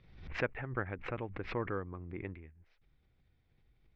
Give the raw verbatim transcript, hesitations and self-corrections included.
September had settled disorder among the Indians.